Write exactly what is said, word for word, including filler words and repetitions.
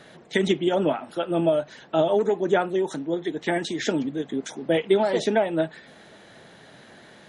天气比较暖和，那么呃，欧洲国家呢有很多的这个天然气剩余的这个储备。另外，现在呢。